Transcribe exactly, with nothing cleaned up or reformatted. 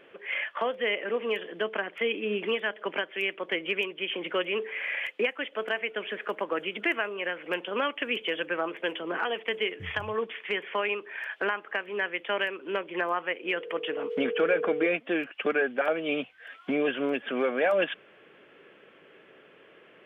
Chodzę również do pracy i nierzadko pracuję po te dziewięć dziesięć godzin. Jakoś potrafię to wszystko pogodzić. Bywam nieraz zmęczona, oczywiście, że bywam zmęczona, ale wtedy w samolubstwie swoim lampka wina wieczorem, nogi na ławę i odpoczywam. Niektóre kobiety, które dawniej nie uzmysłowiały